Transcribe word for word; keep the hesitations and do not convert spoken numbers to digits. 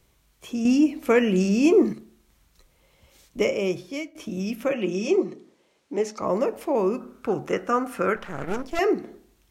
Tid for lin. Det er ikke tid for lin. Vi skal nok få ut potetene før tærne kommer.